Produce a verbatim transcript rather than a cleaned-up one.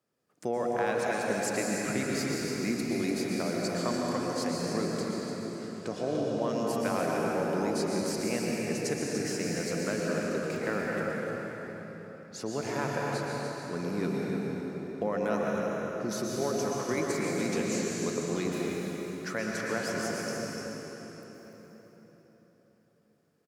For, as has been stated previously, these beliefs and values come from the same root. To hold one's value or beliefs in good standing is typically seen as a measure of good character. So what happens when you, or another, who supports or creates an allegiance with a belief, transgresses it?